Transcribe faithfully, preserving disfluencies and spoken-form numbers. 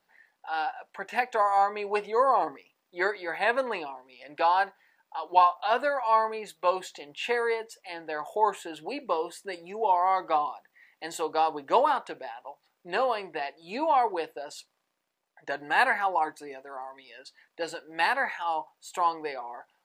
uh, protect our army with your army, your, your heavenly army. And God, uh, while other armies boast in chariots and their horses, we boast that you are our God. And so, God, we go out to battle knowing that you are with us. It doesn't matter how large the other army is. Doesn't matter how strong they are.